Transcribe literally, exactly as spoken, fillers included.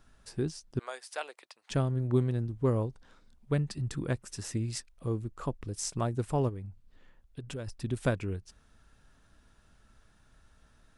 The most delicate and charming women in the world went into ecstasies over couplets like the following, addressed to the Federates.